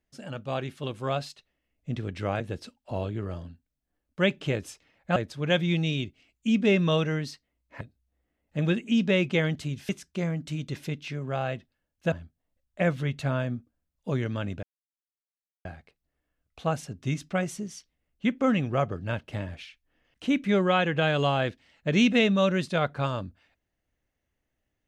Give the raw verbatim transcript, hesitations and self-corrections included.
and a body full of rust into a drive that's all your own. Brake kits, lights, whatever you need, eBay Motors has it. And with eBay Guaranteed, it's guaranteed to fit your ride the time, every time, or your money back. Plus, at these prices, you're burning rubber, not cash. Keep your ride or die alive at ebay motors dot com.